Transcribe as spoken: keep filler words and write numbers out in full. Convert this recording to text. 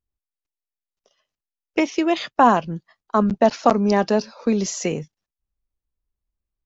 Beth yw eich barn am berfformiad yr hwylusydd?